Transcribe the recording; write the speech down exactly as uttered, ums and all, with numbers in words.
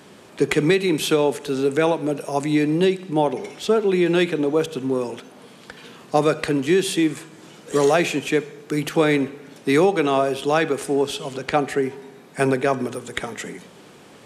to commit himself to the development of a unique model, certainly unique in the Western world, of a conducive relationship between the organised labour force of the country and the government of the country.